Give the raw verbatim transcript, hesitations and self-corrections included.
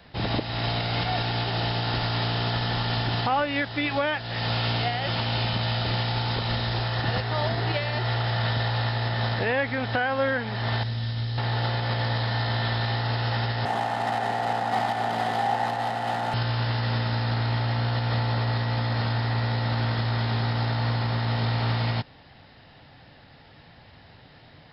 All your feet wet? Yes. And cold, yes. There goes Tyler.